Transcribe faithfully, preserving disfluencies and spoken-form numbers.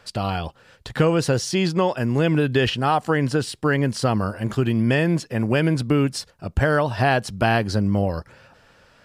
style. Tecovas has seasonal and limited edition offerings this spring and summer, including men's and women's boots, apparel, hats, bags, and more.